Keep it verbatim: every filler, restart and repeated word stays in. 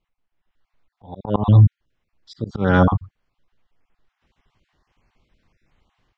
哦，是这样。